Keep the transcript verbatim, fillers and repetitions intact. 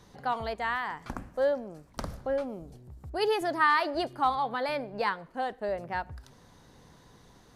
กล่องเลยจ้าปึ้มปึ้มวิธีสุดท้ายหยิบของออกมาเล่นอย่างเพลิดเพลินครับ